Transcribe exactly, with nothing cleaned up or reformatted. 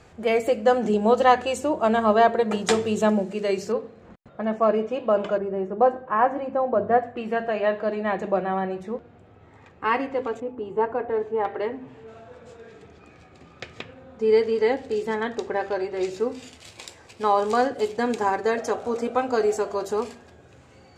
Gas એકદમ ધીમો જ રાખીશું અને હવે આપણે બીજો પીઝા મૂકી દઈશું અને ફરીથી બંધ કરી દઈશું. બસ આ જ રીતે હું બધા જ પીઝા તૈયાર કરીને આજે બનાવવાની છું. આ રીતે પછી પીઝા કટરથી આપણે ધીરે ધીરે પીઝાના ટુકડા કરી દઈશું. નોર્મલ એકદમ ધારદાર ચપ્પુથી પણ કરી શકો છો.